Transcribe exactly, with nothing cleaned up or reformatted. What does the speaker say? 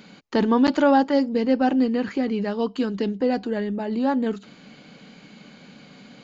Termometro batek bere barne energiari dagokion tenperaturaren balioa neurtuko du.